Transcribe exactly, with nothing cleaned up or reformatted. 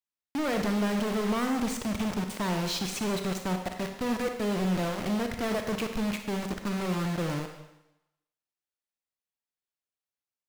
Done gave a long, discontented sigh as she seated herself at her favorite bay window and looked out at the dripping trees upon the lawn below.